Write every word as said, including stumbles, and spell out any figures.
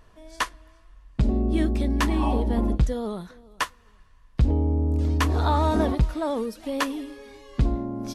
You can leave at the door. All of it closed, babe.